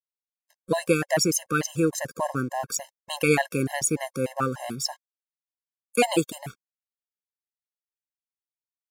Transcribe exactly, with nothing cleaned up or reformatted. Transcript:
Vaikea käsi se paisi hiukset korvan taakse, minkä jälkeen hän sinetöi valheensa. En ikinä.